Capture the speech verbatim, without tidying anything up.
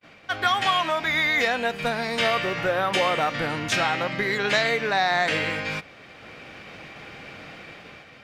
I don't wanna be anything other than what I've been trying to be lately.